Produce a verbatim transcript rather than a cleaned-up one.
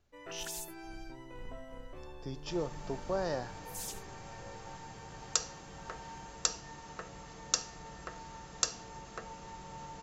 Ты чё, тупая?